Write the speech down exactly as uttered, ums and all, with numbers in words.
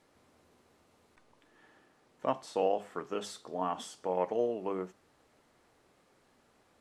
That's all for this glass bottle.